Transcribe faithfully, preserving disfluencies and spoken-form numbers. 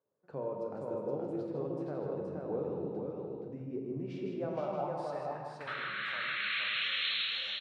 Records as the oldest hotel in the world, the Nishiyama Onsen.